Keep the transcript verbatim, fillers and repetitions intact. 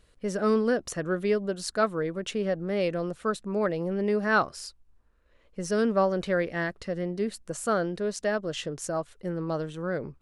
His own lips had revealed the discovery which he had made on the first morning in the new house. His own voluntary act had induced the son to establish himself in the mother's room.